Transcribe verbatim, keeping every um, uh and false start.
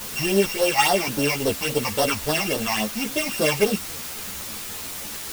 Genius A I would be able to think of a better plan than mine. You think so, but it's